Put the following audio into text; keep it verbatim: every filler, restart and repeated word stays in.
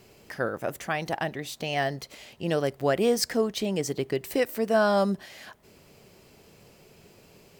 curve of trying to understand, you know, like what is coaching? Is it a good fit for them?